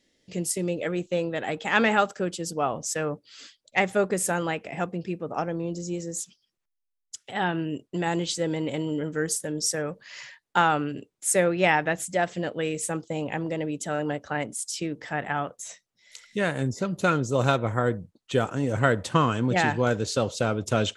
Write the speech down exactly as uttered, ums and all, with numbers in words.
consuming everything that I can. I'm a health coach as well. So I focus on like helping people with autoimmune diseases, um, manage them and, and reverse them. So, um, so yeah, that's definitely something I'm going to be telling my clients to cut out. Yeah. And sometimes they'll have a hard job, a hard time, which yeah. is why the self-sabotage